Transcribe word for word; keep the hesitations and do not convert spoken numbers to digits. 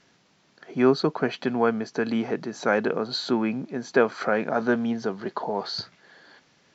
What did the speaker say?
he also questioned why Mister lee had decided on suing instead of trying other means of recourse